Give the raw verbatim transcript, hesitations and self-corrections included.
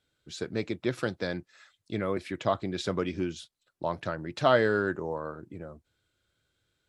that make it different than, you know, if you're talking to somebody who's long time retired or, you know,